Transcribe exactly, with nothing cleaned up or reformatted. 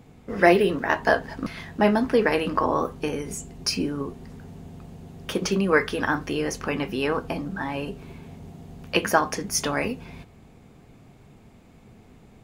Writing wrap up. My monthly writing goal is to continue working on Theo's point of view in my Exalted story.